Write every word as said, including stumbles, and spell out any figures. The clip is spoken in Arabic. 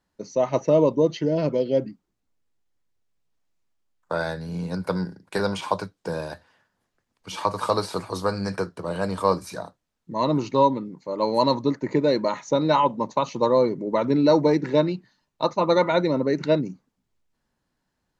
الصراحه حاسس ما اضمنش لا هبقى غني. فيعني انت م- كده مش حاطط آه، مش حاطط خالص في الحسبان ان انت تبقى غني خالص يعني. ما انا مش ضامن، فلو انا فضلت كده يبقى احسن لي اقعد ما ادفعش ضرايب، وبعدين لو بقيت غني ادفع ضرايب عادي، ما انا بقيت غني.